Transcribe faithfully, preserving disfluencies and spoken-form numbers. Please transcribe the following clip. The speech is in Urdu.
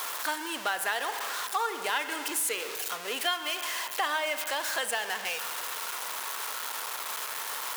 مقامی بازاروں اور یارڈوں کی سیل امریکہ میں تحائف کا خزانہ ہے۔